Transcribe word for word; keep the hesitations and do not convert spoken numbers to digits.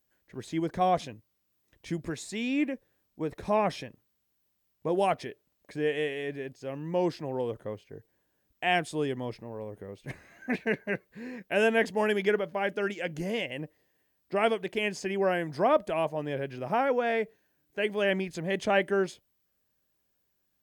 To proceed with caution. To proceed with caution. But watch it, because it, it, it's an emotional roller coaster. Absolutely emotional roller coaster. And then next morning, we get up at five thirty again, drive up to Kansas City, where I am dropped off on the edge of the highway. Thankfully, I meet some hitchhikers.